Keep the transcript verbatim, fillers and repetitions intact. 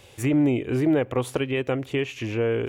Zimný, zimné prostredie je tam tiež, čiže